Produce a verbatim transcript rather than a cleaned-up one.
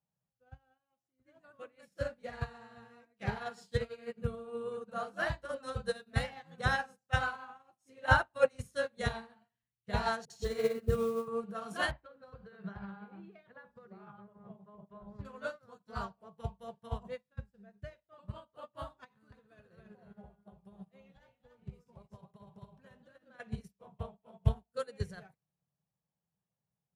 Maurice vient cacher nous dans un tonneau de mer. Gaspard, si la police vient cacher nous dans un tonneau de vin. La police sur le trottoir. Les femmes se battaient à coups de balai. Et la police pleine de malice collait des arbres.